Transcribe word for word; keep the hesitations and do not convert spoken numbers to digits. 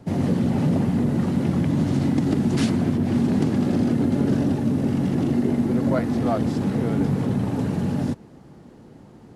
Bit of weight to like secure it.